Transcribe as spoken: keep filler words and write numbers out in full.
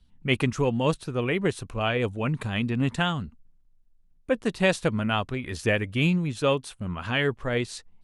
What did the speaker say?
may control most of the labor supply of one kind in a town. But the test of monopoly is that a gain results from a higher price